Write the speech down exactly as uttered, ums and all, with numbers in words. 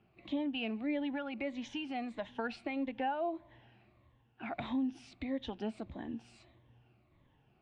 can be in really, really busy seasons, the first thing to go, our own spiritual disciplines.